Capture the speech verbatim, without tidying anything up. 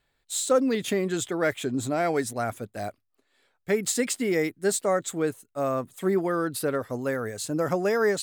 suddenly changes directions, and I always laugh at that. Page sixty-eight, this starts with uh, three words that are hilarious, and they're hilarious